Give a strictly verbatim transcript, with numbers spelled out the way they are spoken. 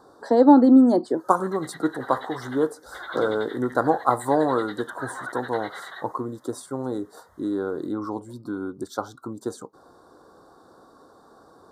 Pré-vend des miniatures. Parle-nous un petit peu de ton parcours, Juliette, euh, et notamment avant euh, d'être consultante en, en communication et, et, euh, et aujourd'hui de, d'être chargée de communication.